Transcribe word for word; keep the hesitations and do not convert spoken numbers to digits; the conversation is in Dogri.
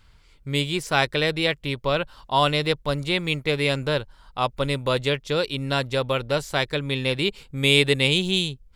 मिगी साइकलै दी हट्टी पर औने दे पंजें मिंटें दे अंदर अपने बजटै च इन्ना जबरदस्त साइकल मिलने दी मेद नेईं ही।